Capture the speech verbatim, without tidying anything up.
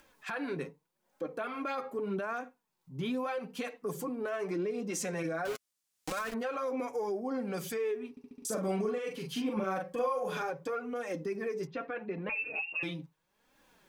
hande to Tambacounda diwan keɗɗo funnaange leydi Sénégal ma nyalawma o wulno feewi sabu nguleyki kima tow ha tolno e degreji capanɗe nayi